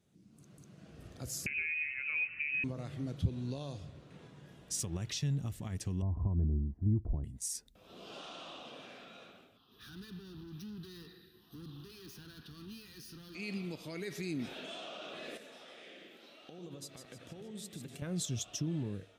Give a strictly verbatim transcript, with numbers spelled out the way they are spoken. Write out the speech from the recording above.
Selection of Ayatollah Khamenei's viewpoints. همه با وجود غده سرطانی اسرائیل مخالفیم. All of us are opposed to the cancerous tumor